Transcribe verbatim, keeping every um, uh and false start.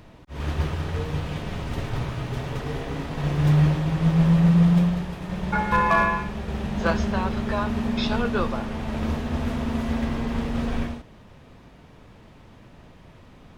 Zastávka Šaldova.